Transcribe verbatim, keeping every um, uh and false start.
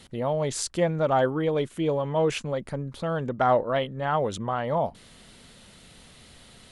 The only skin that I really feel emotionally concerned about right now is my own.